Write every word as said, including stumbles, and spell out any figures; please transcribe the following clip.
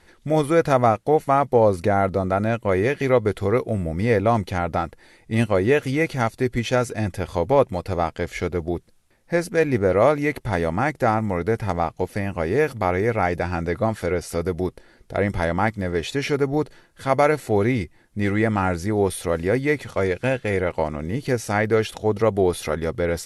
موضوع توقف و بازگرداندن قایقی را به طور عمومی اعلام کردند. این قایق یک هفته پیش از انتخابات متوقف شده بود. حزب لیبرال یک پیامک در مورد توقف این قایق برای رای دهندگان فرستاده بود. در این پیامک نوشته شده بود: خبر فوری، نیروی مرزی استرالیا یک قایق غیرقانونی که سعی داشت خود را به استرالیا برساند